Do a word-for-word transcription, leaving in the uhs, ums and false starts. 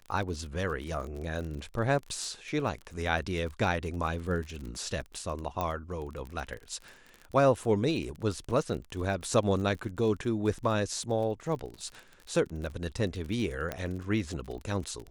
I was very young, and perhaps she liked the idea of guiding my virgin steps on the hard road of letters, while for me it was pleasant to have someone I could go to with my small troubles, certain of an attentive ear and reasonable counsel.